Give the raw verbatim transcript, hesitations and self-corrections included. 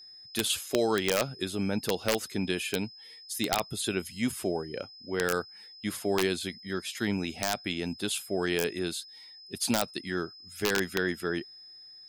Dysphoria is a mental health condition. It's the opposite of euphoria, where euphoria is you're extremely happy, and dysphoria is it's not that you're very, very, very